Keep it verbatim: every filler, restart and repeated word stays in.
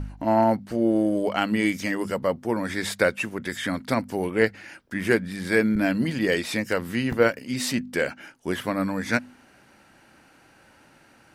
pour Américains yo capable prolonger statut protection temporaire plusieurs dizaines de milliers d'Haïtiens qui vivent ici. Correspondant Jean